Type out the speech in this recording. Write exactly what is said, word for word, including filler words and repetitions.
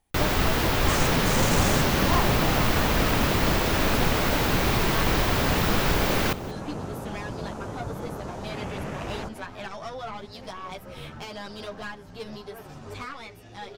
You guys, and um, you know, God has given me this talent, uh,